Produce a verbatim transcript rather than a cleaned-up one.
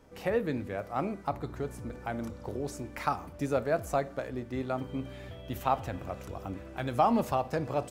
Kelvin-Wert an, abgekürzt mit einem großen K. Dieser Wert zeigt bei L E D-Lampen die Farbtemperatur an. Eine warme Farbtemperatur